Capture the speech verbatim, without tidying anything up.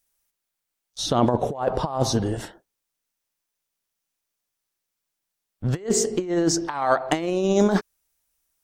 Some are quite positive. This is our aim